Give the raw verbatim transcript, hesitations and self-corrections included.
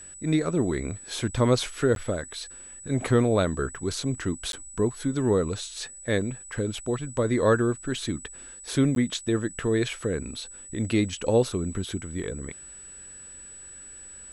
In the other wing, Sir Thomas Fairfax and Colonel Lambert, with some troops, broke through the Royalists, and, transported by the ardour of pursuit, soon reached their victorious friends, engaged also in pursuit of the enemy.